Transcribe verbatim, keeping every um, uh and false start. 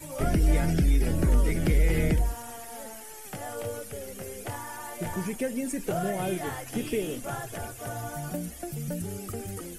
Escuché que alguien se tomó algo. ¿Qué pedo?